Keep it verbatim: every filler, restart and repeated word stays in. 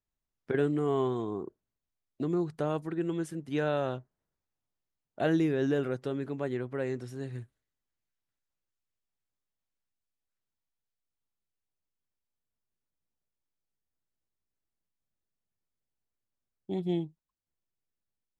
pero no, no me gustaba porque no me sentía al nivel del resto de mis compañeros por ahí, entonces dejé. Ujú.